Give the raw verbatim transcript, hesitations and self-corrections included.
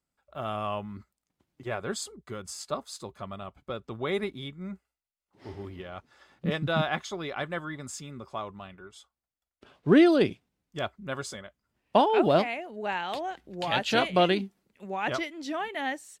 Um, yeah, there's some good stuff still coming up. But The Way to Eden, oh yeah. And uh, actually, I've never even seen The Cloudminders. Really? Yeah, never seen it. Oh, well. Okay, well, watch Catch up, it buddy. And, watch yep. it and join us.